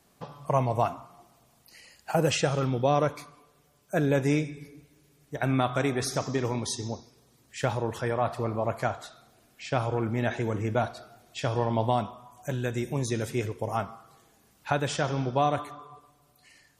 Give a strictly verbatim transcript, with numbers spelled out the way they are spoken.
رمضان، هذا الشهر المبارك الذي عما قريب يستقبله المسلمون، شهر الخيرات والبركات، شهر المنح والهبات، شهر رمضان الذي أنزل فيه القرآن. هذا الشهر المبارك